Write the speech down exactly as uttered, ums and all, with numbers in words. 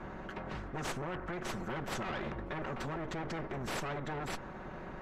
The SmartBricks website and authoritative insiders